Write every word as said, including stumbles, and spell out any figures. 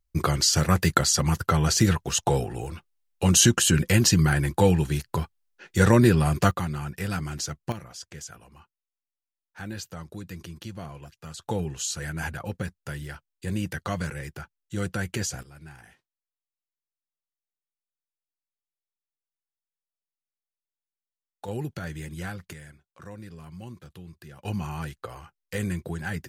kanssa ratikassa matkalla sirkuskouluun. On syksyn ensimmäinen kouluviikko ja Ronilla on takanaan elämänsä paras kesäloma. Hänestä on kuitenkin kiva olla taas koulussa ja nähdä opettajia ja niitä kavereita, joita ei kesällä näe. Koulupäivien jälkeen Ronilla on monta tuntia omaa aikaa, ennen kuin äiti